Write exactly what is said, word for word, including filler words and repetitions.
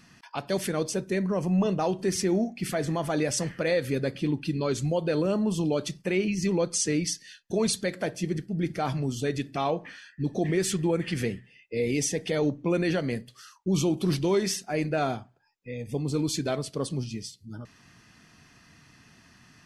Até o final de setembro nós vamos mandar o T C U, que faz uma avaliação prévia daquilo que nós modelamos, o lote três e o lote seis, com expectativa de publicarmos o edital no começo do ano que vem. É, esse é que é o planejamento. Os outros dois ainda é, vamos elucidar nos próximos dias.